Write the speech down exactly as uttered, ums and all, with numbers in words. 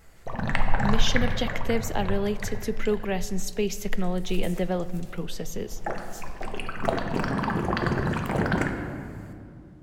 Mission objectives are related to progress in space technology and development processes.